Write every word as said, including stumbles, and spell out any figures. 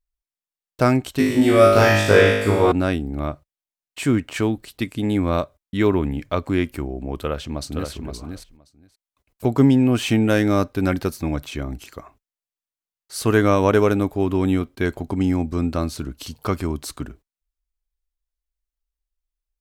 短期的には大した影響はないが、中長期的には世論に悪影響をもたらしますね。国民の信頼があって成り立つのが治安機関。それが我々の行動によって国民を分断するきっかけを作る。